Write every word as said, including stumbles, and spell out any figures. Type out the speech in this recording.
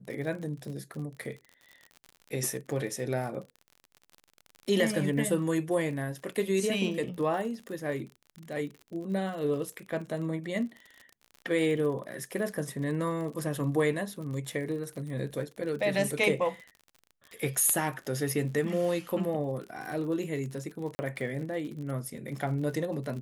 de grande, entonces como que ese por ese lado. Y las Sí, canciones son sí. muy buenas, porque yo diría como que Sí. Twice, pues hay, hay una o dos que cantan muy bien, pero es que las canciones no, o sea, son buenas, son muy chéveres las canciones de Twice, pero yo Pero es siento que, K-pop. exacto, se siente muy como algo ligerito, así como para que venda y no siente, en cambio no tiene como tanto